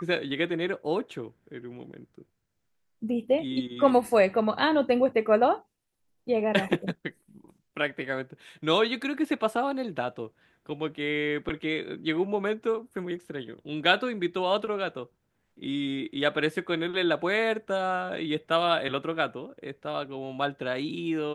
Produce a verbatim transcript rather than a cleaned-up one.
O sea, llegué a tener ocho en un momento. ¿Viste? ¿Y cómo Y fue? Como, ah, no tengo este color y agarraste. prácticamente. No, yo creo que se pasaba en el dato. Como que, porque llegó un momento, fue muy extraño. Un gato invitó a otro gato. Y, y apareció con él en la puerta. Y estaba el otro gato, estaba como mal traído.